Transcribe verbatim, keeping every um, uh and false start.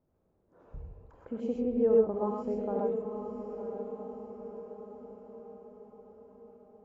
Включить видео по максу и катю.